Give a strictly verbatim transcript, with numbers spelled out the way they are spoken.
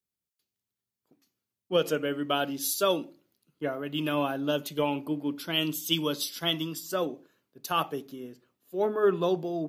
What's up, everybody? So, you already know I love to go on Google Trends, see what's trending. So, the topic is former Lobo